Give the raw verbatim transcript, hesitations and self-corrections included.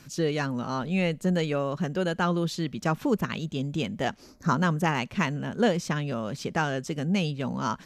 这样了啊，因为真的有很多的道路是比较复杂一点点的。好，那我们再来看呢，乐享有写到的这个内容啊，